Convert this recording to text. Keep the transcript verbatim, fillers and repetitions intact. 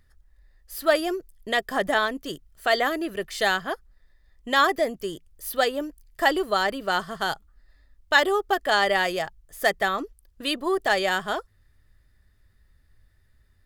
స్వయం న ఖాదన్తి ఫలాని వృక్షాః నాదన్తి స్వయం ఖలు వారివాహాః పరోపకారాయ సతాం విభూతయః।